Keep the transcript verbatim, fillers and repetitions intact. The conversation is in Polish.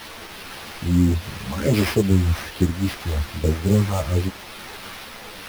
i mają ze sobą już czterdzieści bezdroża, a